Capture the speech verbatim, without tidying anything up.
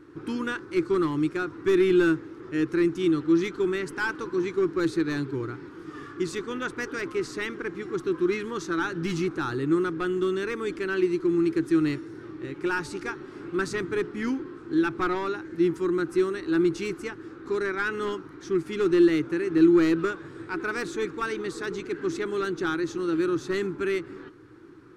Fortuna economica per il eh, Trentino, così come è stato, così come può essere ancora. Il secondo aspetto è che sempre più questo turismo sarà digitale, non abbandoneremo i canali di comunicazione eh, classica, ma sempre più la parola, l'informazione, l'amicizia correranno sul filo dell'etere, del web, attraverso il quale i messaggi che possiamo lanciare sono davvero sempre